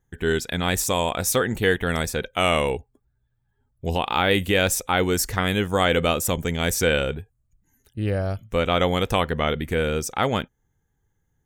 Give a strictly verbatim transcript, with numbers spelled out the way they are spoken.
characters, and I saw a certain character, and I said, oh, well, I guess I was kind of right about something I said. Yeah. But I don't want to talk about it because I want